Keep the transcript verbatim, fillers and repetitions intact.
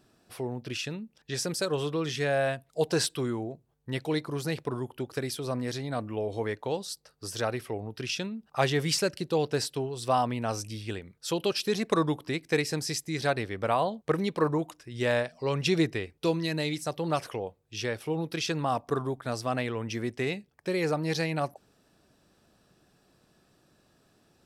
Flow Nutrition, že jsem se rozhodl, že otestuju několik různých produktů, které jsou zaměřeny na dlouhověkost z řady Flow Nutrition a že výsledky toho testu s vámi nasdílím. Jsou to čtyři produkty, které jsem si z té řady vybral. První produkt je Longevity. To mě nejvíc na tom nadchlo, že Flow Nutrition má produkt nazvaný Longevity, který je zaměřený na